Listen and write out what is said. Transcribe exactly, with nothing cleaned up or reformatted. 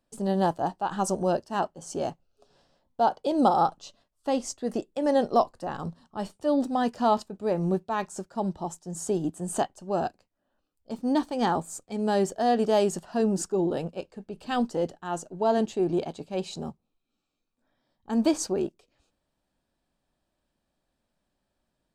reason or another, that hasn't worked out this year. But in March, faced with the imminent lockdown, I filled my cart to brim with bags of compost and seeds and set to work. If nothing else, in those early days of homeschooling, it could be counted as well and truly educational. And this week,